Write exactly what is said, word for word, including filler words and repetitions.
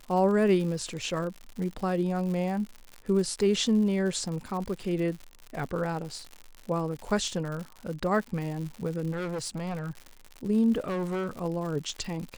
"All ready, Mister Sharp," replied a young man, who was stationed near some complicated apparatus, while the questioner, a dark man with a nervous manner, leaned over a large tank.